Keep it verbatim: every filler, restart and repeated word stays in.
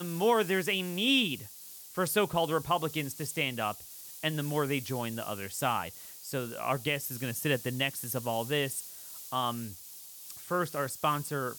the more there's a need for so-called Republicans to stand up, and the more they join the other side. So our guest is going to sit at the nexus of all this. Um, first, our sponsor